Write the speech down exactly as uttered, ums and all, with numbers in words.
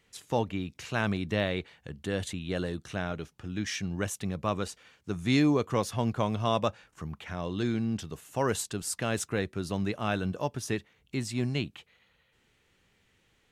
It's a foggy, clammy day, a dirty yellow cloud of pollution resting above us. The view across Hong Kong Harbour, from Kowloon to the forest of skyscrapers on the island opposite, is unique.